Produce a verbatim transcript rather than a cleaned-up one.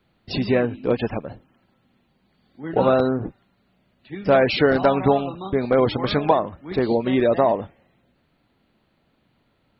期间得知他们。我们在世人当中并没有什么声望，这个我们意料到了。